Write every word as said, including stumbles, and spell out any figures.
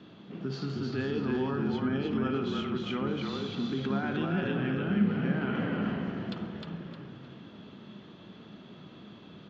This is the day the Lord has made. Let us rejoice and be glad in it. Amen. Yeah.